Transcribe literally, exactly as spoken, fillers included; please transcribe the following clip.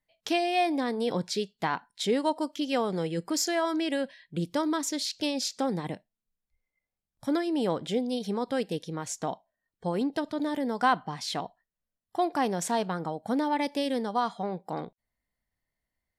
経営難に陥った中国企業の行く末を見るリトマス試験紙となる。この意味を順に紐解いていきますと、ポイントとなるのが場所。今回の裁判が行われているのは香港。